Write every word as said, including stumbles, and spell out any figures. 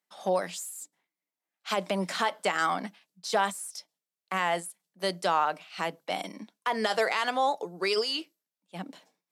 horse had been cut down just as the dog had been. Another animal? Really? Yep.